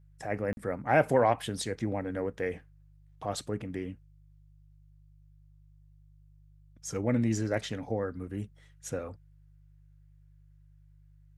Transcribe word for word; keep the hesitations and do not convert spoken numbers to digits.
tagline from. I have four options here if you want to know what they possibly can be. So one of these is actually a horror movie. So